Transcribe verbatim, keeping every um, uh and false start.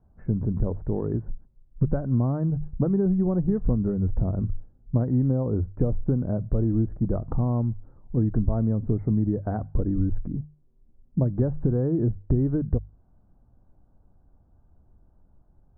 and tell stories. With that in mind, let me know who you want to hear from during this time. My email is justin at buddyruski dot com, or you can find me on social media at buddyruski. My guest today is David